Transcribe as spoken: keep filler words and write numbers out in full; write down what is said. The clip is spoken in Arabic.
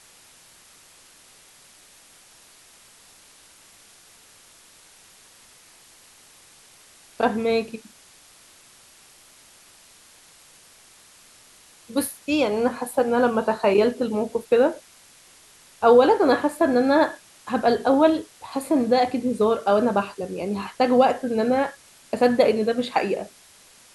فهماكي. بصي يعني انا حاسه ان انا لما تخيلت الموقف كده، اولا انا حاسه ان انا هبقى الاول حاسه ان ده اكيد هزار او انا بحلم، يعني هحتاج وقت ان انا اصدق ان ده مش حقيقه.